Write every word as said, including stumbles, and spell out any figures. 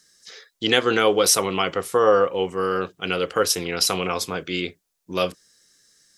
you never know what someone might prefer over another person. You know, someone else might be love